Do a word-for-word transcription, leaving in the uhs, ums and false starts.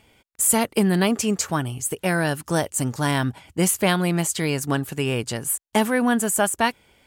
Set in the nineteen twenties, the era of glitz and glam, this family mystery is one for the ages. Everyone's a suspect,